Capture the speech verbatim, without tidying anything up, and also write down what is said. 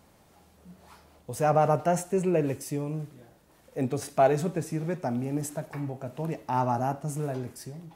O sea, abarataste la elección. Entonces, para eso te sirve también esta convocatoria. Abaratas la elección.